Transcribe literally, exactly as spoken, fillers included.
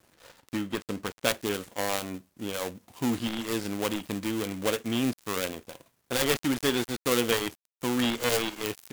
to get some perspective on, you know, who he is and what he can do and what it means for anything. And I guess you would say this is sort of a three A-ish